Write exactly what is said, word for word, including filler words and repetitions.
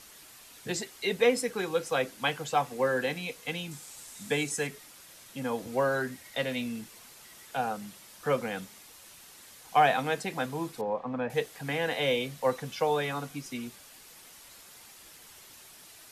This, it basically looks like Microsoft Word. Any any basic, you know, Word editing um, program. All right, I'm going to take my Move tool. I'm going to hit Command A or Control A on a P C.